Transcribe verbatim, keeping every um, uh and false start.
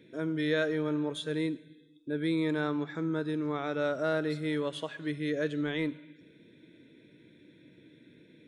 الأنبياء والمرسلين نبينا محمد وعلى آله وصحبه أجمعين.